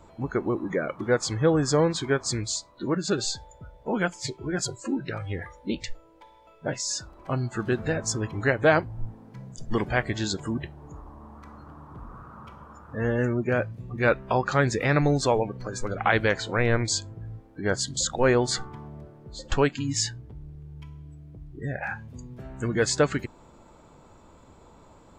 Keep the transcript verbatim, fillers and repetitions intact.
look at what we got. We got some hilly zones. We got some. What is this? Oh, we got some, we got some food down here. Neat. Nice. Unforbid that so they can grab that. Little packages of food. And we got we got all kinds of animals all over the place. Look at ibex rams. We got some squirrels, some toikies. Yeah. Then we got stuff we can.